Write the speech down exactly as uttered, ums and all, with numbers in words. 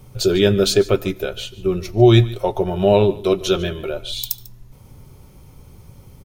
havien de ser petites, d'uns vuit o com a molt dotze membres.